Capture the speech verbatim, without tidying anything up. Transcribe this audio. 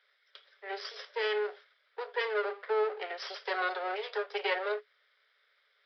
Le système OpenMopo et le système Android ont également